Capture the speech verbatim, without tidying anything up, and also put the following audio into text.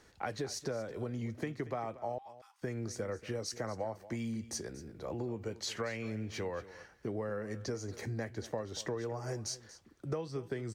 I just, uh, when you think about all things that are just kind of offbeat and a little bit strange, or where it doesn't connect as far as the storylines, those are the things